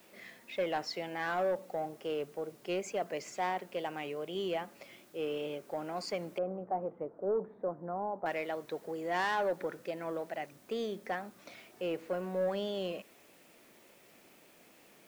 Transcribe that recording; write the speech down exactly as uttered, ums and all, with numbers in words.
relacionados con que por qué si a pesar que la mayoría eh, conocen técnicas y recursos, ¿no?, para el autocuidado, por qué no lo practican. Eh, fue muy